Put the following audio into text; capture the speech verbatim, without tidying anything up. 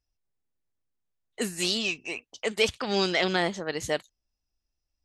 Sí, que- es como una, una desaparecer.